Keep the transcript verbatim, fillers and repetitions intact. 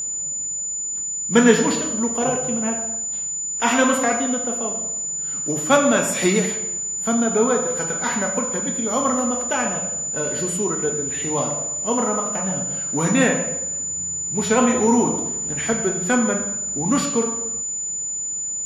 ما نجموش نقبلوا قرار كيما هذا. احنا مستعدين للتفاوض وفما صحيح فما بوادر، خاطر احنا قلتها بكري عمرنا ما قطعنا جسور الحوار، عمرنا ما قطعناها. وهنا مش رمي قرود، نحب نثمن ونشكر